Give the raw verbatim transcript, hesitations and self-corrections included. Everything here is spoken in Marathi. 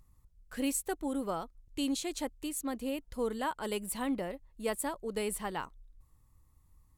ख्रिस्तपूर्व तीनशे छत्तीस मध्ये थोरला अलेक्झांडर याचा उदय झाला.